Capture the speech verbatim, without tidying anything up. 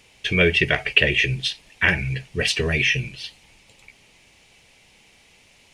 automotive applications, and restorations.